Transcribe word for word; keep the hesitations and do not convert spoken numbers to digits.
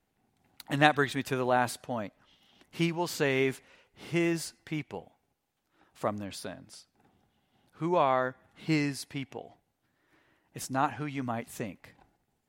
And that brings me to the last point. He will save his people from their sins. Who are his people? It's not who you might think.